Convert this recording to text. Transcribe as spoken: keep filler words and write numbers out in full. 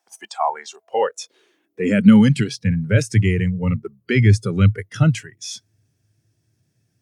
Vitali's reports. They had no interest in investigating one of the biggest Olympic countries.